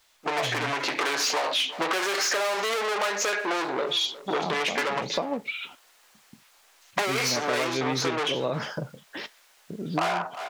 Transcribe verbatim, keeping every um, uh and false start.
não me inspira muito ir para esses lados. Não quer dizer que se calhar um dia o meu mindset mude, mas, mas não me inspira muito. Sabes? É isso, não é isso, não sei mesmo. Ah,